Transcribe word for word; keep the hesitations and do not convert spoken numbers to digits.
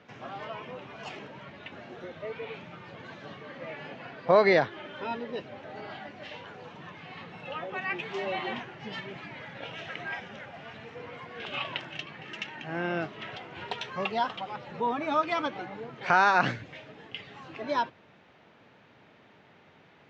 हो गया। हाँ हो गया, बोहनी हो गया बच्चे। हाँ चलिए आप